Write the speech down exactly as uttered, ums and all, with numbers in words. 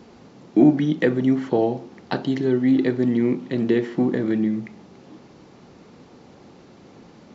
Ubi Avenue four Artillery Avenue and Defu Avenue